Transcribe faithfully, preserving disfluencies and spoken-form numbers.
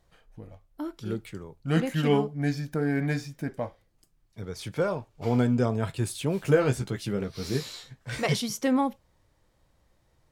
Voilà. Okay. Le culot. Le, le culot, culot. N'hésitez, n'hésitez pas. Eh ben super. On a une dernière question. Claire, et c'est toi qui vas la poser. Bah justement...